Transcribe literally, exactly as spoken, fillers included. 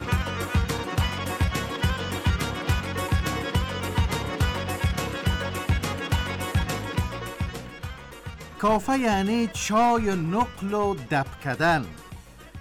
کافه یعنی چای و نقل و دب کردن.